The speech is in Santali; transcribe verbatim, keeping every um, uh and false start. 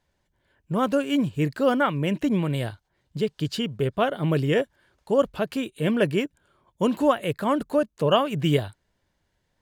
ᱱᱚᱶᱟ ᱫᱚ ᱤᱧ ᱦᱤᱨᱠᱟᱹ ᱟᱱᱟᱜ ᱢᱮᱱᱛᱮᱧ ᱢᱚᱱᱮᱭᱟ ᱡᱮ ᱠᱤᱪᱷᱤ ᱵᱮᱯᱟᱨ ᱟᱹᱢᱟᱹᱞᱤᱭᱟᱹ ᱠᱚᱨ ᱯᱷᱟᱹᱠᱤ ᱮᱢ ᱞᱟᱹᱜᱤᱫ ᱩᱱᱠᱩᱣᱟᱜ ᱮᱠᱟᱣᱩᱱᱴ ᱠᱚ ᱛᱚᱨᱟᱣ ᱤᱫᱤᱭᱟ ᱾